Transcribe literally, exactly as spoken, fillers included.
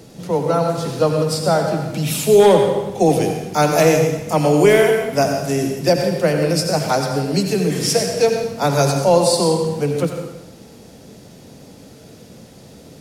program which the government started before COVID. And I am aware that the Deputy Prime Minister has been meeting with the sector and has also been put